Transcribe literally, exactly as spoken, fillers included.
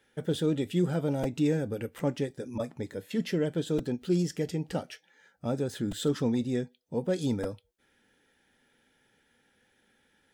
episode. If you have an idea about a project that might make a future episode, then please get in touch, either through social media or by email.